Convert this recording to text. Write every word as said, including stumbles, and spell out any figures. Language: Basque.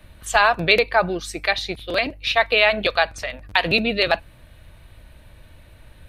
Antza, bere kabuz ikasi zuen xakean jokatzen, argibide bat